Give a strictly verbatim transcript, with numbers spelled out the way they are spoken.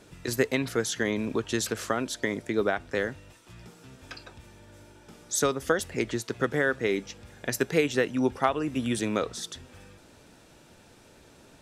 is the info screen, which is the front screen if you go back there. So the first page is the Prepare page, and it's the page that you will probably be using most.